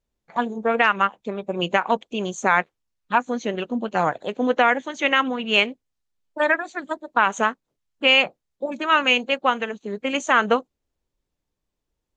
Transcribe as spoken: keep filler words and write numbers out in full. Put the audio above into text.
algún programa que me permita optimizar la función del computador. El computador funciona muy bien, pero resulta que pasa que últimamente cuando lo estoy utilizando,